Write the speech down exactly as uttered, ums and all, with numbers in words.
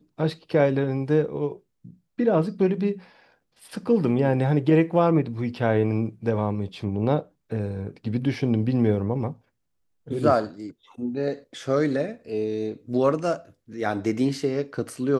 aşk hikayelerinde o birazcık böyle bir sıkıldım. Yani hani gerek var mıydı bu hikayenin devamı için buna e, gibi düşündüm. Bilmiyorum ama öyle Güzel. Şimdi şöyle, e, bu arada yani dediğin şeye katılıyorum.